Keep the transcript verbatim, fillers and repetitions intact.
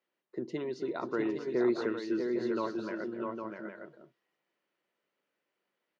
Continuously operated ferry services in North America.